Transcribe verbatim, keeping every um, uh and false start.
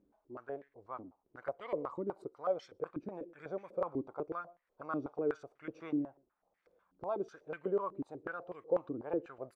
модель варп, на котором находятся клавиши переключения режимов работы котла, она же клавиша включения, клавиши регулировки температуры контура горячего